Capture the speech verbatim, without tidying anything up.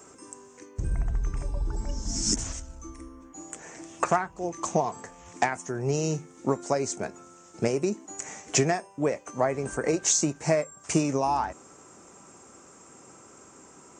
Crackle clunk after knee replacement. Maybe? Jeanette Wick, writing for H C P Live.